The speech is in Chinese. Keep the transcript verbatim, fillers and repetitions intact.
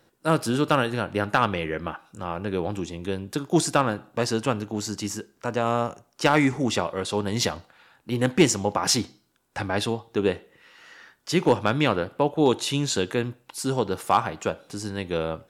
那只是说，当然这个两大美人嘛，那那个王祖贤跟这个故事，当然《白蛇传》这故事其实大家家喻户晓、耳熟能详，你能变什么把戏？坦白说，对不对？结果蛮妙的，包括青蛇跟之后的《法海传》，这是那个